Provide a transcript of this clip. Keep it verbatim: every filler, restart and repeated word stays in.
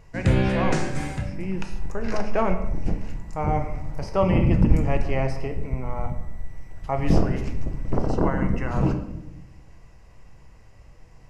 Alright, so she's pretty much done. Uh, I still need to get the new head gasket and uh, obviously this wiring job.